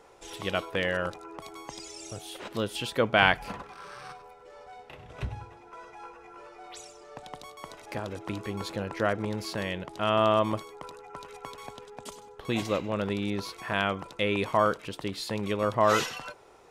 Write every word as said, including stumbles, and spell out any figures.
to get up there. Let's, let's just go back. God, the beeping is going to drive me insane. Um, please let one of these have a heart, just a singular heart.